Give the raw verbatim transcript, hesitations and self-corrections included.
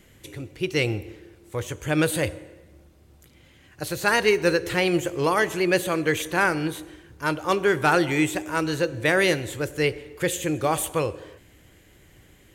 competing for supremacy. A society that at times largely misunderstands and undervalues and is at variance with the Christian gospel